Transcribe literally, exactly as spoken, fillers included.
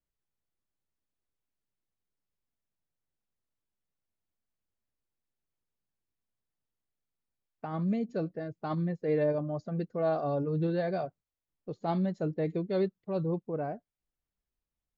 शाम में ही चलते हैं, शाम में सही रहेगा, मौसम भी थोड़ा लूज हो जाएगा। तो शाम में चलते हैं क्योंकि अभी थोड़ा धूप हो रहा है।